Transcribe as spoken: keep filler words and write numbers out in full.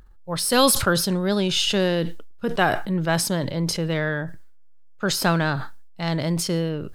or salesperson really should put that investment into their persona and into